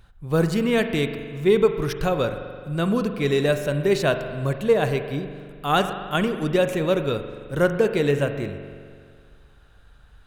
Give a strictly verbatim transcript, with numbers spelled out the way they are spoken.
Virginia take web पृष्ठावर नमूद केलेल्या संदेशात म्हटले आहे की आज आणि उद्याचे वर्ग रद्द केले जातील.